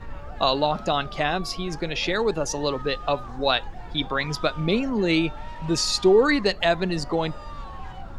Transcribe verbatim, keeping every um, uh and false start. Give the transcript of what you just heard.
uh, Locked On Cavs. He's going to share with us a little bit of what he brings, but mainly the story that Evan is going